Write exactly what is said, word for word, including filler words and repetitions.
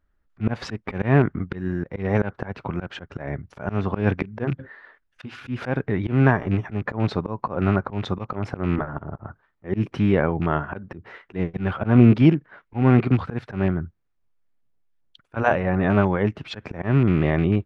نفس الكلام بالعيلة بتاعتي كلها بشكل عام، فأنا صغير جدا. في في فرق يمنع إن إحنا نكون صداقة، إن أنا أكون صداقة مثلا مع عيلتي أو مع حد، لأن أنا من جيل وهما من جيل مختلف تماما. فلا يعني أنا وعيلتي بشكل عام يعني إيه،